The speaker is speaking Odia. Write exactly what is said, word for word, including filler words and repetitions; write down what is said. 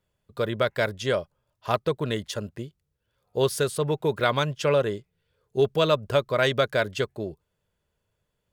କରିବା କାର୍ଯ୍ୟ ହାତକୁ ନେଇଛନ୍ତି ଓ ସେସବୁକୁ ଗ୍ରାମାଞ୍ଚଳରେ ଉପଲବ୍ଧ କରାଇବା କାର୍ଯ୍ୟକୁ